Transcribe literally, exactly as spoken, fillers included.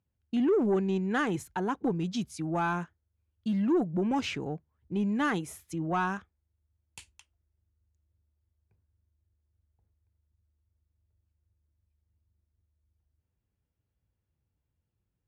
Ìlú wo ni Nice alápò méjì ti wá? Ìlú Ògbómọ̀ṣọ́ ni Nice ti wá.